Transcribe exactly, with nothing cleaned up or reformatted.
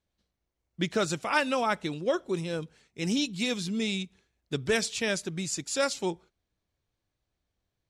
Because if I know I can work with him and he gives me the best chance to be successful,